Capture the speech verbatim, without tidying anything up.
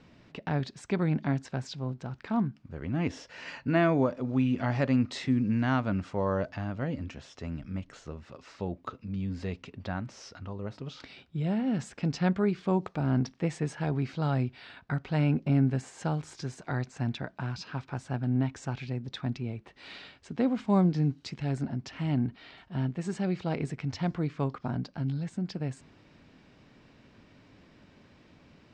out skibbereen arts festival dot com. Very nice. Now we are heading to Navan for a very interesting mix of folk, music, dance and all the rest of it. Yes, contemporary folk band This Is How We Fly are playing in the Solstice Arts Centre at half past seven next Saturday the twenty-eighth. So they were formed in two thousand ten and This Is How We Fly is a contemporary folk band, and listen to this.